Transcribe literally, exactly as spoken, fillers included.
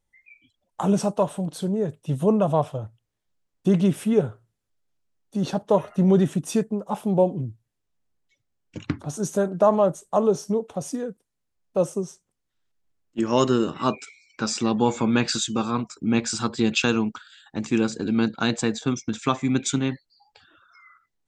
Alles hat doch funktioniert. Die Wunderwaffe, D G vier, die, ich habe doch die modifizierten Affenbomben. Was ist denn damals alles nur passiert? Das ist, Die Horde hat das Labor von Maxis überrannt. Maxis hatte die Entscheidung, entweder das Element eins eins fünf mit Fluffy mitzunehmen